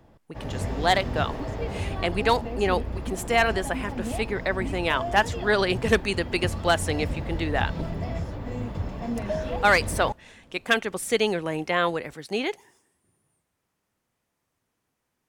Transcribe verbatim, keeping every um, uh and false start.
We can just let it go. And we don't, you know, we can stay out of this, I have to figure everything out. That's really going to be the biggest blessing if you can do that. All right, so get comfortable sitting or laying down, whatever's needed.